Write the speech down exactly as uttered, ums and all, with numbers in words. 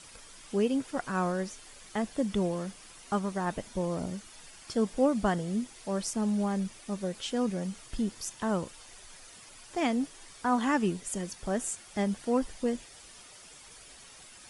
waiting for hours at the door of a rabbit burrow, till poor Bunny or some one of her children peeps out. "Then I'll have you," says Puss, and forthwith